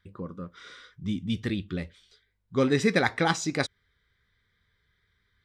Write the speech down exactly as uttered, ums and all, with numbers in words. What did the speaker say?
record di, di triple. Golden State è la classica